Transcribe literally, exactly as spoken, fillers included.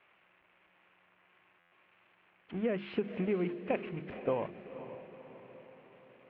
Я счастливый как никто.